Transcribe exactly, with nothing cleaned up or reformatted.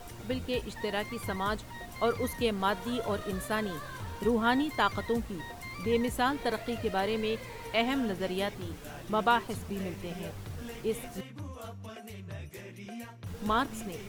Bill के इश्तराकी समाज और उसके मादी और इंसानी रूहानी ताकतों की बेमिसाल तरक्की के बारे में अहम नज़रियाती मबाहिस भी मिलते हैं। इस मार्क्स ने